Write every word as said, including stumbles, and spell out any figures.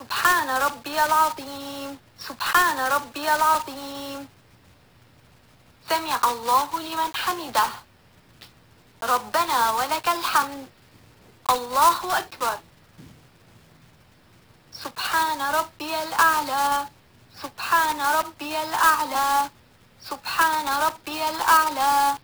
سبحان ربي العظيم سبحان ربي العظيم سمع الله لمن حمده ربنا ولك الحمد الله أكبر سبحان ربي الأعلى سبحان ربي الأعلى سبحان ربي الأعلى